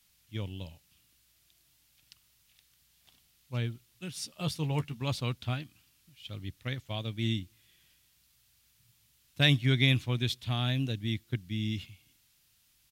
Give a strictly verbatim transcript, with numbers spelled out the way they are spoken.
your law. Well, let's ask the Lord to bless our time. Shall we pray? Father, we thank you again for this time that we could be